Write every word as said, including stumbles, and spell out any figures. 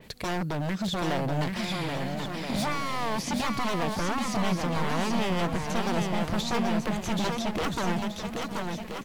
cœur de Marjolaine. Je, c'est bientôt les vacances, c'est bientôt Noël, et à partir de la semaine prochaine, une partie de l'équipe